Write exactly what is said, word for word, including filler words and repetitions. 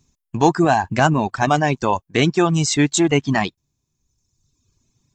僕はガムを噛まないと勉強に集中できない。